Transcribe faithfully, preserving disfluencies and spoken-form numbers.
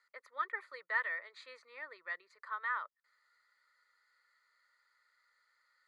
It's wonderfully better and she's nearly ready to come out.